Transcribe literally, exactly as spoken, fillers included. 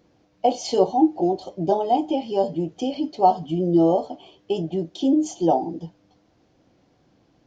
Elle se rencontre dans l'intérieur du Territoire du Nord et du Queensland.